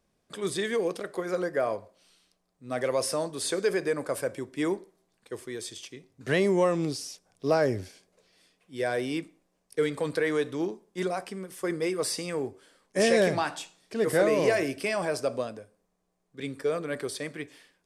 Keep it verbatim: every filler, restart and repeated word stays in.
Inclusive, outra coisa legal, na gravação do seu D V D no Café Piu Piu, que eu fui assistir. Brainworms Live. E aí eu encontrei o Edu e lá que foi meio assim o, o é, checkmate. Que legal. Eu falei, e aí, quem é o resto da banda? Brincando, né, que eu sempre